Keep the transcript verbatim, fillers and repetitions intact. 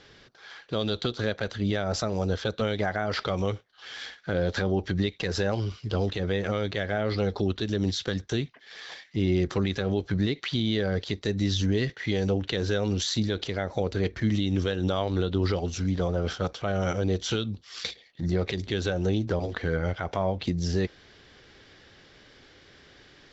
Là, on a tout rapatrié ensemble. On a fait un garage commun, euh, travaux publics caserne. Donc, il y avait un garage d'un côté de la municipalité et pour les travaux publics, puis euh, qui était désuet, puis un autre caserne aussi là, qui ne rencontrait plus les nouvelles normes là, d'aujourd'hui. Là, on avait fait faire une étude il y a quelques années, donc euh, un rapport qui disait